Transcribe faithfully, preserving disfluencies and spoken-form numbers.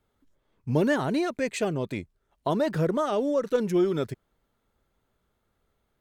મને આની અપેક્ષા નહોતી. અમે ઘરમાં આવું વર્તન જોયું નથી.